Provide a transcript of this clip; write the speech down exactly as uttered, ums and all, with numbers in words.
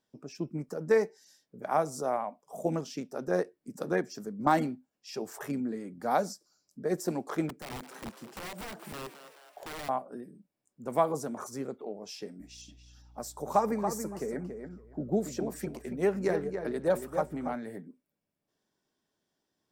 הוא פשוט מתאדה, ואז החומר שהתאדה, התאדה, שזה מים שהופכים לגז, בעצם לוקחים את חלקיקי אבק, וכל הדבר הזה מחזיר את אור השמש. אז כוכבי מסכם הוא גוף שמפיק אנרגיה על ידי הפקת מימן להליום.